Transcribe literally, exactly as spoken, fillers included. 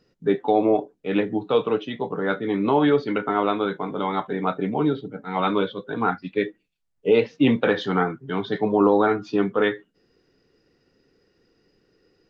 de cómo él les gusta a otro chico, pero ya tienen novio, siempre están hablando de cuándo le van a pedir matrimonio, siempre están hablando de esos temas, así que es impresionante. Yo no sé cómo logran siempre